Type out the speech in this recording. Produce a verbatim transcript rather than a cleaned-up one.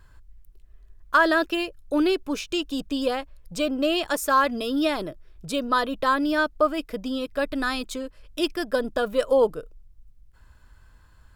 हालां के, उ'नें पुश्टी कीती ऐ जे नेह् असार नेईं हैन जे मारिटानिया भविक्ख दियें घटनाएं च इक गंतव्य होग।